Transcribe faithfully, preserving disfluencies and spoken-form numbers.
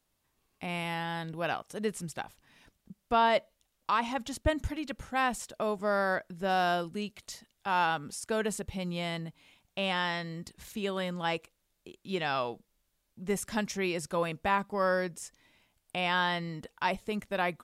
And what else? I did some stuff. But I have just been pretty depressed over the leaked um, SCOTUS opinion and feeling like, you know, this country is going backwards. And I think that I